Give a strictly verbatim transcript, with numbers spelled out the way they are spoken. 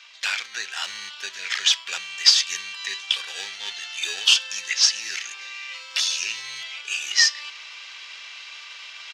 estar delante del resplandeciente trono de Dios y decir: ¿quién es